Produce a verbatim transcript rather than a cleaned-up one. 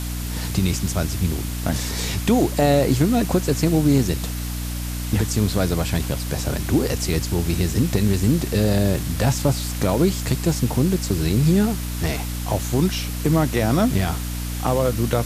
Die nächsten zwanzig Minuten. Nein. Du, äh, ich will mal kurz erzählen, wo wir hier sind. Ja. Beziehungsweise wahrscheinlich wäre es besser, wenn du erzählst, wo wir hier sind, denn wir sind äh, das, was, glaube ich, kriegt das ein Kunde zu sehen hier? Nee. Auf Wunsch immer gerne. Ja. Aber du darfst